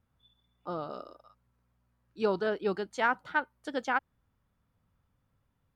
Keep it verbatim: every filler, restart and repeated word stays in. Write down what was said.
呃，有的有个家，他这个家